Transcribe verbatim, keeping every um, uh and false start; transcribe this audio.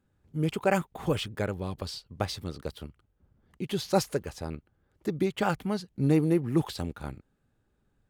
مےٚ چُھ کران خۄش گرٕ واپس بسہِ منٛز گژھُن۔ یہ چُھ سستہٕ گژھان تہٕ بیٚیہ چھ اتھ منٛز نٔوۍ نٔوۍ لوٗکھ سمکھان۔